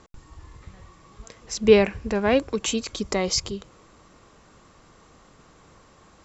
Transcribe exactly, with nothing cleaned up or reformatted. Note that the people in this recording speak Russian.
сбер давай учить китайский